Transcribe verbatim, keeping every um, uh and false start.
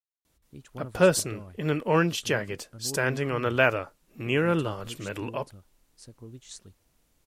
A person in an orange jacket standing on a ladder near a large metal object.